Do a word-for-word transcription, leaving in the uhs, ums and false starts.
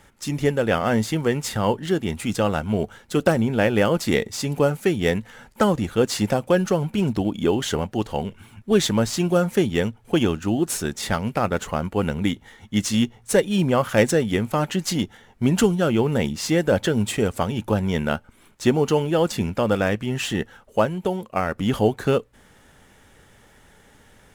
今天的两岸新闻桥热点聚焦栏目就带您来了解新冠肺炎到底和其他冠状病毒有什么不同，为什么新冠肺炎会有如此强大的传播能力，以及在疫苗还在研发之际，民众要有哪些的正确防疫观念呢？节目中邀请到的来宾是环东耳鼻喉科